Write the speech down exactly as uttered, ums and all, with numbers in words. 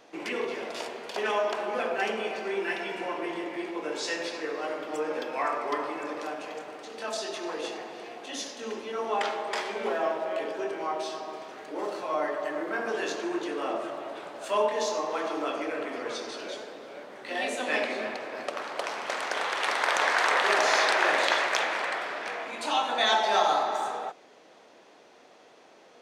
Real jobs. You know, you have ninety-three, ninety-four million people that essentially are unemployed that aren't working in the country. It's a tough situation. Just do, you know what, do well, get good marks, work hard, and remember this, do what you love. Focus on what you love. You're going to be very successful. Okay? Thank you so Thank much. You. Yes, yes. You talk about jobs.